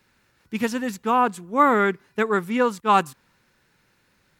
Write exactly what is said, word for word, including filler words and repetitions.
Because it is God's word that reveals God's